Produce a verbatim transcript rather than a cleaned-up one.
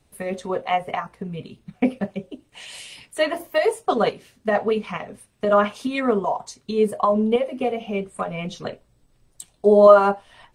refer to it as our committee. Okay. So the first belief that we have that I hear a lot is I'll never get ahead financially, or